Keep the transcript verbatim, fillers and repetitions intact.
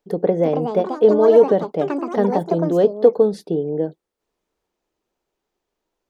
presente e muoio per te, cantato in duetto con Sting.